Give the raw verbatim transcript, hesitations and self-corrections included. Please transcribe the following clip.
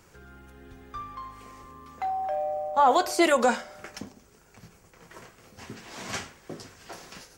А, вот Серега.